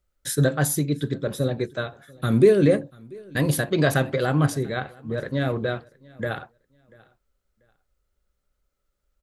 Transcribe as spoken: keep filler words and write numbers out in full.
sedang asik gitu kita misalnya kita ambil dia nangis tapi nggak sampai lama sih Kak. Biarnya udah udah